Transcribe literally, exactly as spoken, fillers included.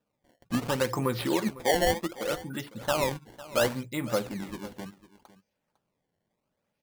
Die von der Kommission vorläufig veröffentlichten Zahlen weisen ebenfalls in diese Richtung.